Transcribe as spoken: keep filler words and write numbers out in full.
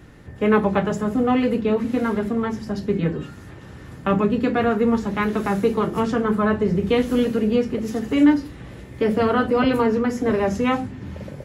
και να αποκατασταθούν όλοι οι δικαιούχοι και να βρεθούν μέσα στα σπίτια τους. Από εκεί και πέρα ο Δήμος θα κάνει το καθήκον όσον αφορά τις δικές του λειτουργίες και τις ευθύνες και θεωρώ ότι όλοι μαζί με συνεργασία